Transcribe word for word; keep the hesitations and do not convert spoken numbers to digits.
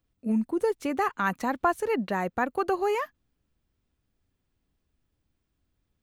ᱩᱱᱠᱩ ᱫᱚ ᱪᱮᱫᱟᱜ ᱟᱪᱟᱨ ᱯᱟᱥᱮ ᱨᱮ ᱰᱟᱭᱯᱟᱨ ᱠᱚ ᱫᱚᱦᱚᱭᱟ ?